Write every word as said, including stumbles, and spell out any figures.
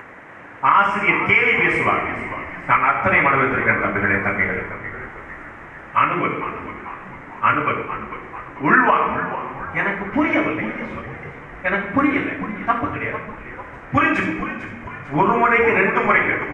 ஆசிரியர் கேள்வி பேசுவார். நான் அத்தனை அனுபவித்திருக்கேன் தம்பிகளே, தம்பிகளே, அனுபவம் அனுபவம் உள்வாங்க. எனக்கு புரியவில்லை, எனக்கு புரியல, தப்பு கிடையாது. புரிஞ்சு புரிஞ்சு ஒரு முறைக்கு ரெண்டு முறைக்கு